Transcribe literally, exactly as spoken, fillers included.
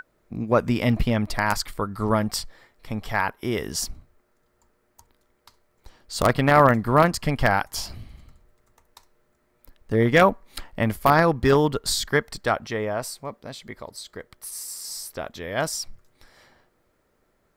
what the N P M task for grunt concat is. So I can now run grunt concat. There you go. And file build script.js. Whoop, that should be called scripts.js.